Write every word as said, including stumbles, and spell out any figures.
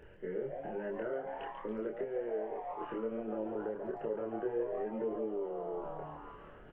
என்னென்னா எங்களுக்கு சிலம்பம் நோம்புலேருந்து தொடர்ந்து எந்த ஒரு